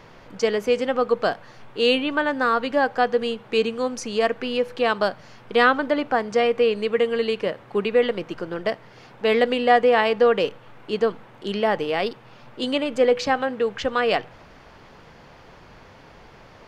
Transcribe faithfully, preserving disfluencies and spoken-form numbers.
ജലസേചന വകുപ്പ്, ഏഴിമല നാവിക academy, Peringome C R P F camp, Ramanthali panchayat എന്നിവിടങ്ങളിലേക്ക് കുടിവെള്ളം എത്തിക്കുന്നുണ്ട്. വെള്ളമില്ലാതെ ആയതോടെ ഇതും ഇല്ലാതെയായി. ഇങ്ങനെ ജലക്ഷാമം രൂക്ഷമായാൽ